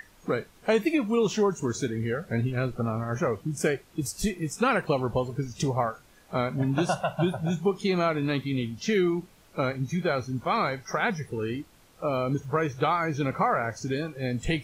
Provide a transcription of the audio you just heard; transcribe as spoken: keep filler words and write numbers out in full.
Right. I think if Will Shortz were sitting here, and he has been on our show, he'd say it's too, it's not a clever puzzle because it's too hard. Uh, I mean, this, this this book came out in nineteen eighty-two. Uh, in two thousand five, tragically, uh, Mister Price dies in a car accident and takes